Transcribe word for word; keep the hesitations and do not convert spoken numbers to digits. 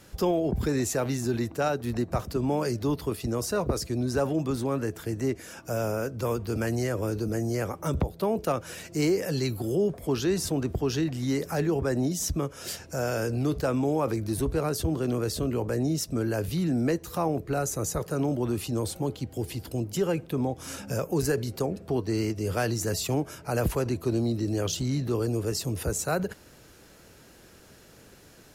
tant auprès des services de l'État, du département et d'autres financeurs, parce que nous avons besoin d'être aidés euh, de, de manière de manière importante. Et les gros projets sont des projets liés à l'urbanisme, euh, notamment avec des opérations de rénovation de l'urbanisme. La ville mettra en place un certain nombre de financements qui profiteront directement euh, aux habitants pour des, des réalisations à la fois d'économie d'énergie, de rénovation de façade.